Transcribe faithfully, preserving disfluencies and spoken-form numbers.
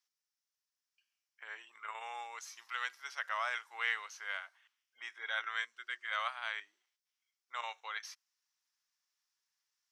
Ey, no, simplemente te sacaba del juego, o sea, literalmente te quedabas ahí. No, pobrecito.